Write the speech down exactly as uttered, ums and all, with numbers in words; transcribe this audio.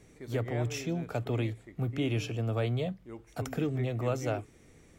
я получил, который мы пережили на войне, открыл мне глаза.